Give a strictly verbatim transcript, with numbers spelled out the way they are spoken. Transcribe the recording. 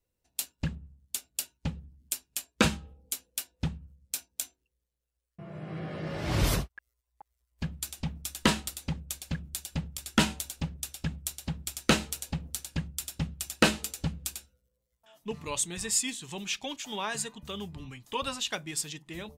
No próximo exercício, vamos continuar executando o bumbo em todas as cabeças de tempo